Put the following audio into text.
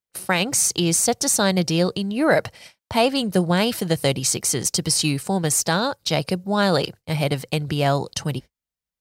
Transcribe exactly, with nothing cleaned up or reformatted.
francs is set to sign a deal in Europe, paving the way for the thirty-sixers to pursue former star Jacob Wiley ahead of N B L twenty.